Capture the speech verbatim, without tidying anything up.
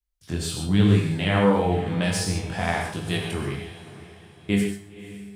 this really narrow, messy path to victory. If